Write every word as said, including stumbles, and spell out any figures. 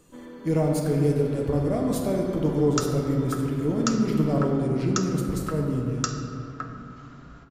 Иранская ядерная программа ставит под угрозу стабильность в регионе, международный режим нераспространения.